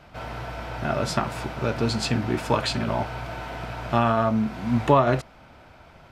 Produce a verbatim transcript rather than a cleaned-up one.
No, that's not, that doesn't seem to be flexing at all. Um, but